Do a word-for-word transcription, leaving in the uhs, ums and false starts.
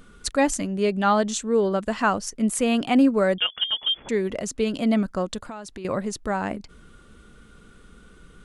transgressing the acknowledged rule of the house in saying any word construed as being inimical to Crosby or his bride.